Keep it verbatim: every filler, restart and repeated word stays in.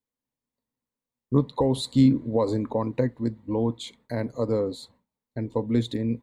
Rutkowski was in contact with Bloch and others, and published in